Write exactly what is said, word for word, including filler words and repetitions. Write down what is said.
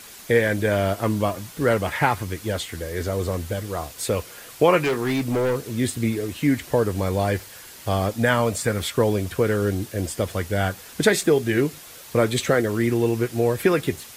and uh, I'm about read about half of it yesterday as I was on bed rot. So wanted to read more. It used to be a huge part of my life. Uh, now, instead of scrolling Twitter and, and stuff like that, which I still do, but I'm just trying to read a little bit more. I feel like it's